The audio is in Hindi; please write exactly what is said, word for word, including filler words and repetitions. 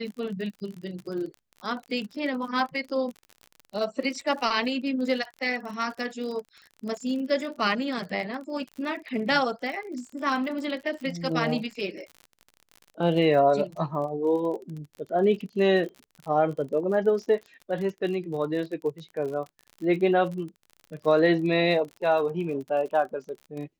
बिल्कुल बिल्कुल बिल्कुल। आप देखिए ना वहां पे तो अ, फ्रिज का पानी भी मुझे लगता है वहां का जो मशीन का जो पानी आता है ना वो इतना ठंडा होता है जिसके सामने मुझे लगता है फ्रिज का पानी वो भी फेल है। अरे यार, जी। हाँ वो पता नहीं कितने हार्म करता होगा। मैं तो उससे परहेज करने की बहुत देर से कोशिश कर रहा हूँ, लेकिन अब कॉलेज में अब क्या वही मिलता है, क्या कर सकते हैं।